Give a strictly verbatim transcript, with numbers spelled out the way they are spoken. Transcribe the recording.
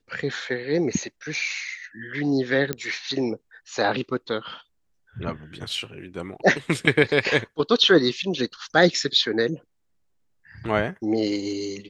préféré, mais c'est plus l'univers du film. C'est Harry Potter. Ah, bon, bien sûr, évidemment. Pourtant, tu vois, les films, je les trouve pas exceptionnels, Ouais. mais